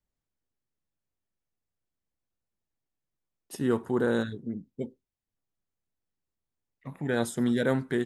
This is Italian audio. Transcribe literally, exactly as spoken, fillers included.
Sì, oppure, oppure assomigliare a un pesce.